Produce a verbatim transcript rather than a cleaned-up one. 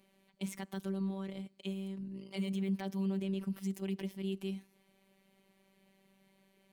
è scattato l'amore e, ed è diventato uno dei miei compositori preferiti.